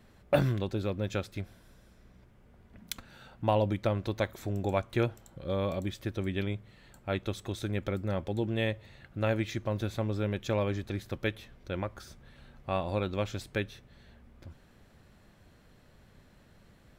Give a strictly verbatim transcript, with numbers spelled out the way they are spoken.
do tej zadnej časti. Malo by tam to tak fungovať, aby ste to videli. Aj to skosenie predné a podobne. Najvyšší pancer samozrejme čela veži tristopäť, to je max. A hore dvestošesťdesiatpäť.